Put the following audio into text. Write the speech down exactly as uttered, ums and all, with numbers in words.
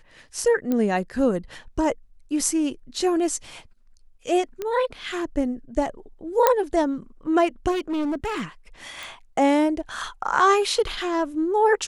Certainly I could, but, you see, Jonas, it might happen that one of them might bite me in the back, and I should have more